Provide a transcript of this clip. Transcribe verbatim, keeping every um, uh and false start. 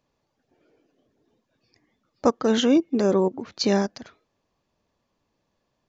покажи дорогу в театр